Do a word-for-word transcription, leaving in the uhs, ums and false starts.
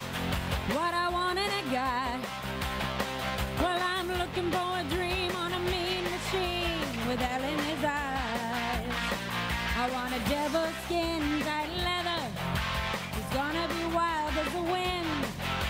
what I want in a guy. Well, I'm looking for a dream on a mean machine with hell in his eyes. I want a devil skin, tight leather. He's gonna be wild as the wind.